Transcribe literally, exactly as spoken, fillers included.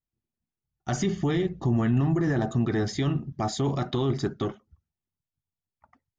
Así fue como el nombre de la congregación pasó a todo el sector.